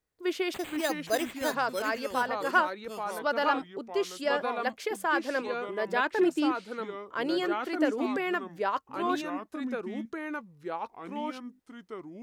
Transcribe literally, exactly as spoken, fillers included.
विशेषज्ञ वरिष्ठः कार्यपालकः स्वदलम् उद्दिश्य लक्ष्यसाधनं न जातमिति अनियन्त्रितरूपेण व्याक्रोश